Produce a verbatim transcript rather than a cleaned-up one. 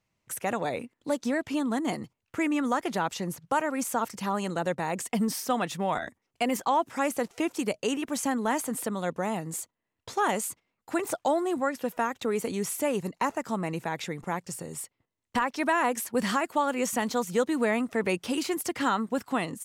getaway, like European linen, premium luggage options, buttery soft Italian leather bags, and so much more. And is all priced at fifty to eighty percent less than similar brands. Plus, Quince only works with factories that use safe and ethical manufacturing practices. Pack your bags with high-quality essentials you'll be wearing for vacations to come with Quince.